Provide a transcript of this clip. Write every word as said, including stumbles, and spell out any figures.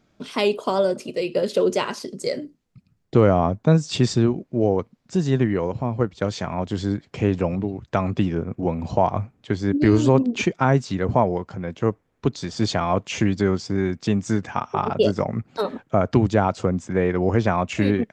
high quality 的一个休假时间。对啊，但是其实我自己旅游的话，会比较想要就是可以融入当地的文化，就是比如说嗯，去埃及的话，我可能就不只是想要去就是金字塔啊这点，种嗯呃度假村之类的，我会想要去